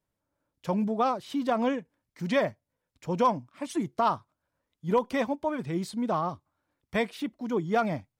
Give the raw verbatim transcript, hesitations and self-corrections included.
정부가 시장을 규제, 조정할 수 있다. 이렇게 헌법에 돼 있습니다. 백십구 조 이 항에